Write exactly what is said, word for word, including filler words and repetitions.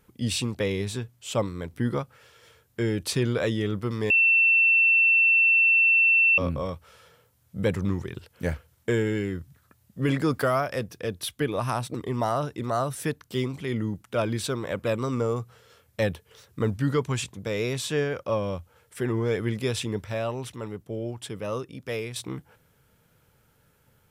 i sin base, som man bygger, øh, til at hjælpe med og, mm. og hvad du nu vil. Ja. Øh, hvilket gør, at, at spillet har sådan en meget, en meget fedt gameplay loop, der ligesom er blandet med, at man bygger på sin base og finder ud af, hvilke af sine paddles man vil bruge til hvad i basen.